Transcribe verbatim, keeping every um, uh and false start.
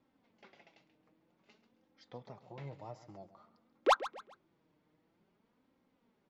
Что такое вас мог?